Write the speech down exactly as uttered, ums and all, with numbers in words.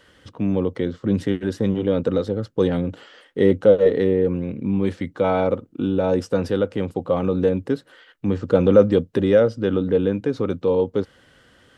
como lo que es fruncir el ceño y levantar las cejas, podían eh, ca- eh, modificar la distancia a la que enfocaban los lentes, modificando las dioptrías de los de lentes, sobre todo pues